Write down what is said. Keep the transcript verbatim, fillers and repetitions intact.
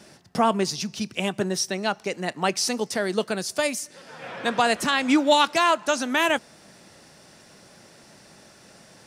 The problem is, is you keep amping this thing up, getting that Mike Singletary look on his face. Then by the time you walk out, doesn't matter.